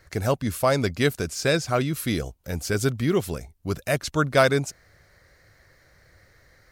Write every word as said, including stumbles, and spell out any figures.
can help you find the gift that says how you feel and says it beautifully with expert guidance